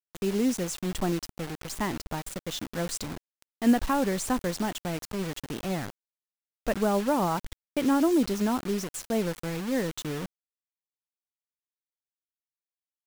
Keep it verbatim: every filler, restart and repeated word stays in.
loses from twenty to thirty percent by sufficient roasting, and the powder suffers much by exposure to the air. But while raw, it not only does not lose its flavor for a year or two,